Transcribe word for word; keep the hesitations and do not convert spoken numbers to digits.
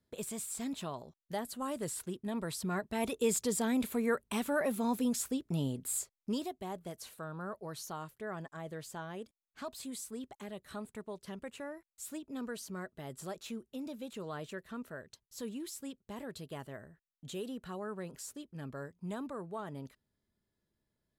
is essential. That's why the Sleep Number Smart Bed is designed for your ever-evolving sleep needs. Need a bed that's firmer or softer on either side? Helps you sleep at a comfortable temperature? Sleep Number Smart Beds let you individualize your comfort, so you sleep better together. J D Power ranks Sleep Number number one in